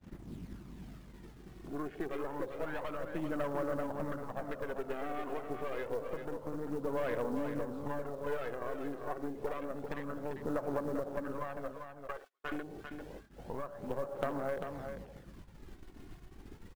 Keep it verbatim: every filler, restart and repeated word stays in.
يقول الشيخ اللهم صل على سيدنا ومولانا محمد محمد الابدان والكفايه وحب القلوب ودوائها والنيل والاسمار وضيائها وآله وصحبه الكرام المكرمين الموصل له ظن الاسلام الواحد وسلم وغصبها السمع